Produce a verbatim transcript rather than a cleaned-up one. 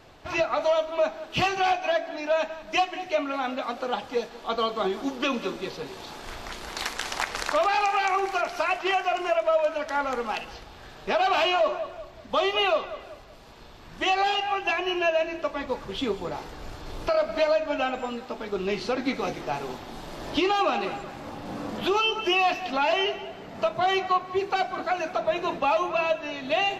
अदालतमा खेलरात राख्ने र David Cameron हामीले अन्तर्राष्ट्रिय अदालतमा हामी उभ्याउँछौँ त्यसरी कमालमा आउँछ साठी हजार मेरो बाबुले कालहरू मारेछ हेर भाइ हो बहिनी हो बेलायतमा जानी नजानी तपाईँको खुसी हो कुरा तर बेलायतमा जान पाउने तपाईँको नैसर्गिक अधिकार हो किनभने जुन देशलाई तपाईँको पिता पुर्खाले तपाईँको बाबुबाजेले